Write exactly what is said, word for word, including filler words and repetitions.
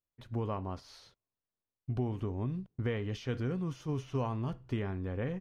bulamaz. Bulduğun ve yaşadığın hususu anlat diyenlere